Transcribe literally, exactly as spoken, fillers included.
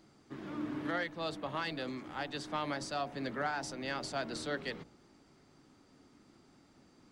Very close behind him, I just found myself in the grass on the outside of the circuit.